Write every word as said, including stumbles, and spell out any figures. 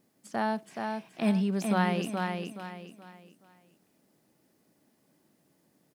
stuff, stuff. And he was and like, he was like, like, like